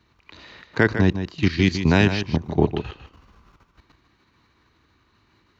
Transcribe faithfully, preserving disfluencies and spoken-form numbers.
Как найти жизнь знаешь на код?